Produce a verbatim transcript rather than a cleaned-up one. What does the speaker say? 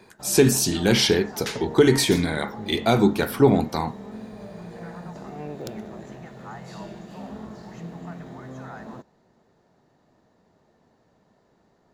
Celle-ci l'achète au collectionneur et avocat florentin